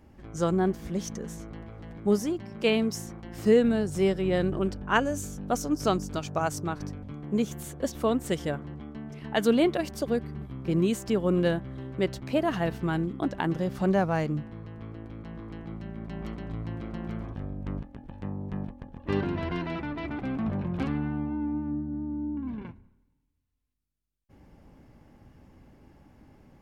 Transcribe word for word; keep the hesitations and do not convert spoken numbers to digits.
sondern Pflicht ist. Musik, Games, Filme, Serien und alles, was uns sonst noch Spaß macht. Nichts ist für uns sicher. Also lehnt euch zurück, genießt die Runde mit Peter Halfmann und André von der Weiden.